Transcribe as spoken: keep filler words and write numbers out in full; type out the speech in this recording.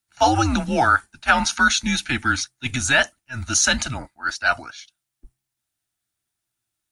Following the war, the town's first newspapers, the "Gazette" and the "Sentinel", were established.